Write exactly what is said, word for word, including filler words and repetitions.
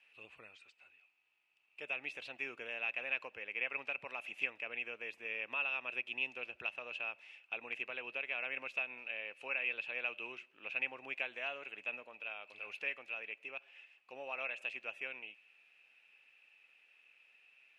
todo fuera de nuestro estadio. ¿Qué tal, míster Santi Duque, de la cadena COPE? Le quería preguntar por la afición que ha venido desde Málaga, más de quinientos desplazados a, al Municipal de Butarque. Ahora mismo están eh, fuera y en la salida del autobús, los ánimos muy caldeados, gritando contra, contra usted, contra la directiva. ¿Cómo valora esta situación? Y